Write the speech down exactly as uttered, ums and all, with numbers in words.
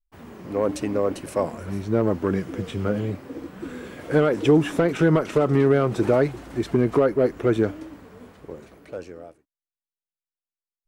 nineteen ninety-five. And he's another brilliant pigeon, mate, isn't he? Anyway, George, thanks very much for having me around today. It's been a great, great pleasure. Well, it's a pleasure having you.